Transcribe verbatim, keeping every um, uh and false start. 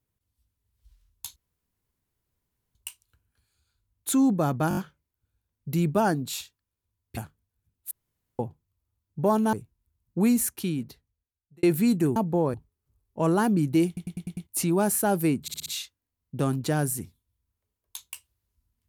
two Baba, D'banj, Burna Boy, Wizkid, Davido, Burna Boy, Olamide, Tiwa Savage, Don Jazzy.